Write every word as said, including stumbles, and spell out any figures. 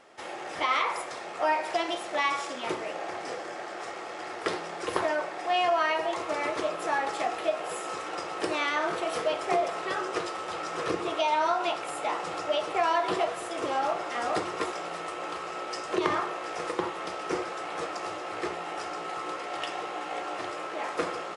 fast or it's going to be splashing everywhere. So where are we? Where it's our chocolates. Now just wait for it to get all mixed up. Wait for all the chocolates to go out. Now, yeah.